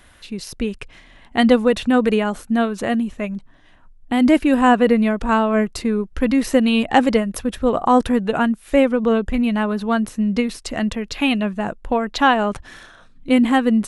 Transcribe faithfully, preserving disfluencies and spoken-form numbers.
you speak, and of which nobody else knows anything. And if you have it in your power to produce any evidence which will alter the unfavourable opinion I was once induced to entertain of that poor child, in heaven's